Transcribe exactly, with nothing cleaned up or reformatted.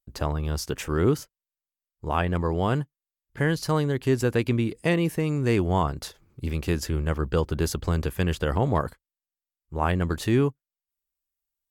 telling us the truth. Lie number one, parents telling their kids that they can be anything they want, even kids who never built the discipline to finish their homework. Lie number two,